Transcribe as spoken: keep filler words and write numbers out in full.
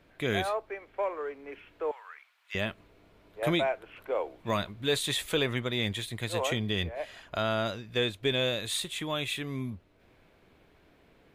Good. Now, I've been following this story. Yeah. Yeah, Can about we, the school. Right, let's just fill everybody in, just in case All they're right, tuned in. Yeah. Uh, there's been a situation